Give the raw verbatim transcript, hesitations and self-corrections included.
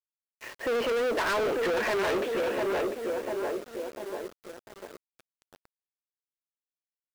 所以现在打五折还蛮便宜，还蛮便宜，还蛮便宜，还蛮便宜。